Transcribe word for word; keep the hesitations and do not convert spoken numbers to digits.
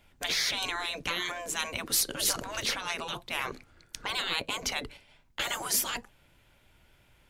machinery and guns, and it was, it was literally lockdown. Anyway, I entered, and it was like